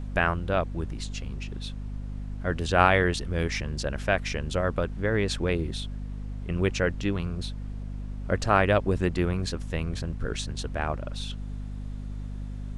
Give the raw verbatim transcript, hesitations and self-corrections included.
bound up with these changes. Our desires, emotions, and affections are but various ways in which our doings are tied up with the doings of things and persons about us.